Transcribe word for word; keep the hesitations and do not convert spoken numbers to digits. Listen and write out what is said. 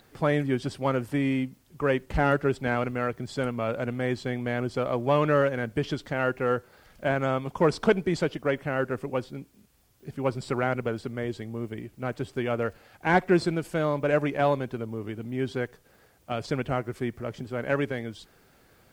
Plainview is just one of the great characters now in American cinema, an amazing man who's a, a loner, an ambitious character, and um, of course couldn't be such a great character if it wasn't if he wasn't surrounded by this amazing movie. Not just the other actors in the film, but every element of the movie, the music, uh, cinematography, production design, everything is